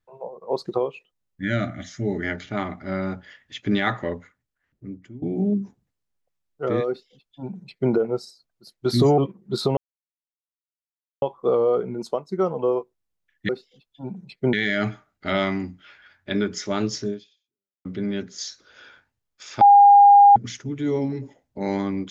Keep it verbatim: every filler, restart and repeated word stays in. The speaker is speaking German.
ausgetauscht. Ja, ach so, ja klar. Äh, ich bin Jakob. Und du Ja, bist? ich, ich bin, ich bin Dennis. Bist, bist du, bist du noch äh, in den Zwanzigern oder? Ja, Ich, ich bin, ich bin, ja, ja. Ähm, Ende zwanzig, bin jetzt im Studium und